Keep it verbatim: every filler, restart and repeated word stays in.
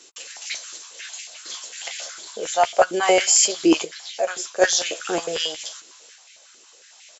Западная Сибирь. Расскажи о ней.